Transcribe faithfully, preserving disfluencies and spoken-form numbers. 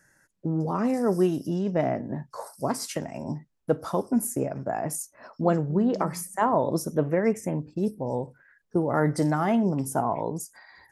why are we even questioning the potency of this when we ourselves, the very same people who are denying themselves